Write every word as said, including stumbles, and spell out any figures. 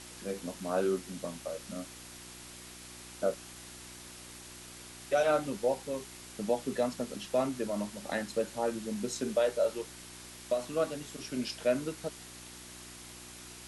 Vielleicht nochmal irgendwann bald, ne? Ja. ja, ja, eine Woche. Eine Woche ganz, ganz entspannt. Wir waren noch, noch ein, zwei Tage so ein bisschen weiter. Also Barcelona hat ja nicht so schöne Strände.